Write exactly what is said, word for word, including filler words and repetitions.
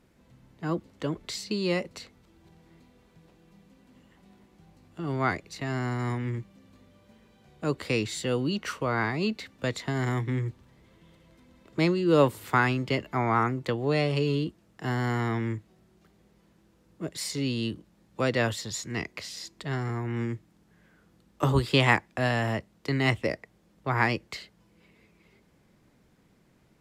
Nope, don't see it. Alright, um... okay, so we tried, but, um... maybe we'll find it along the way. Um... Let's see, what else is next? Um... Oh yeah, uh, the Nether, right?